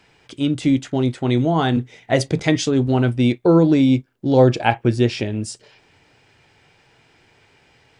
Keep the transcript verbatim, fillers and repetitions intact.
into twenty twenty-one as potentially one of the early large acquisitions.